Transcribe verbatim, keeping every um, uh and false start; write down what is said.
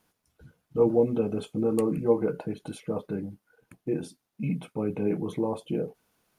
No wonder this vanilla yogurt tastes disgusting. Its eat-by date was last year.